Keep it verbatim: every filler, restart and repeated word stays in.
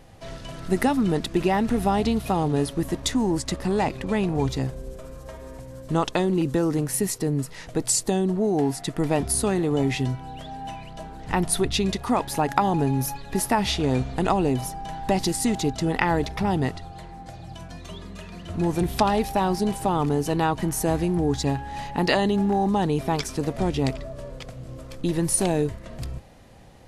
The government began providing farmers with the tools to collect rainwater. Not only building cisterns, but stone walls to prevent soil erosion, and switching to crops like almonds, pistachio and olives, better suited to an arid climate. More than five thousand farmers are now conserving water and earning more money thanks to the project. Even so,